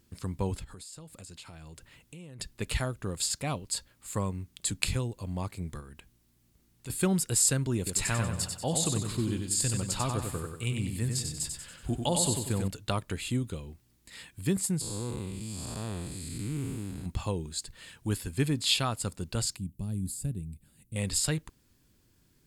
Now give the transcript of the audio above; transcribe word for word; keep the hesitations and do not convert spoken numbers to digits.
from both herself as a child and the character of Scout from To Kill a Mockingbird. The film's assembly of talent also included cinematographer Amy Vincent, who also filmed Doctor Hugo. Vincent composed with vivid shots of the dusky bayou setting and cypress